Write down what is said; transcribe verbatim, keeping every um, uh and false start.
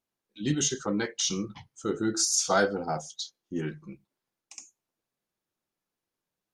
libysche Connection für höchst zweifelhaft hielten.